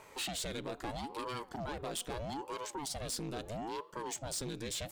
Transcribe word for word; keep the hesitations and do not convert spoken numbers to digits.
İçişleri Bakanı Genelkurmay Başkanı'nın görüşme sırasında dinleyip konuşmasını deşifre